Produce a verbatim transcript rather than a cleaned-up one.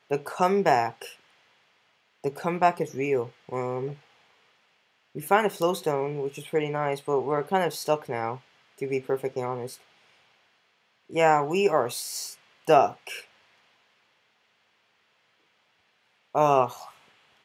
The comeback. The comeback is real. Um, we find a flowstone, which is pretty nice, but we're kind of stuck now, to be perfectly honest. Yeah, we are stuck. Ugh.